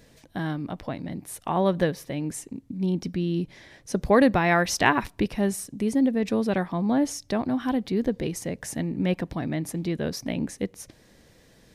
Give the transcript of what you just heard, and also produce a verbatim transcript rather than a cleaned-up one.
um, appointments. All of those things need to be supported by our staff, because these individuals that are homeless don't know how to do the basics and make appointments and do those things. It's